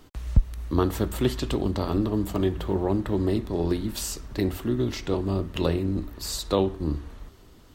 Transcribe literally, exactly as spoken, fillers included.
Man verpflichtete unter anderem von den Toronto Maple Leafs den Flügelstürmer Blaine Stoughton.